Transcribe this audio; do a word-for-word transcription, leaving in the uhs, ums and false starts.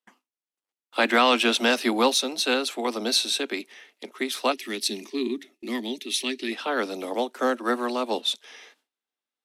Hydrologist Matthew Wilson says for the Mississippi, increased flood threats include normal to slightly higher than normal current river levels.